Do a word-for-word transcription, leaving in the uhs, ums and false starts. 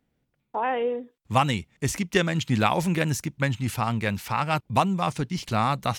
Hi. Wanni, es gibt ja Menschen, die laufen gern, es gibt Menschen, die fahren gern Fahrrad. Wann war für dich klar, dass